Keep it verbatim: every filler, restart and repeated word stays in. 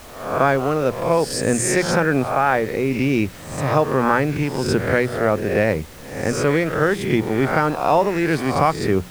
by one of the popes in six hundred five A D to help remind people to pray throughout the day. And so we encourage people. We found all the leaders we talked to